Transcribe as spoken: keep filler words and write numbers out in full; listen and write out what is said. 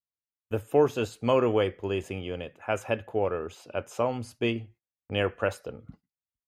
The force's motorway policing unit has headquarters at Salmsby, near Preston.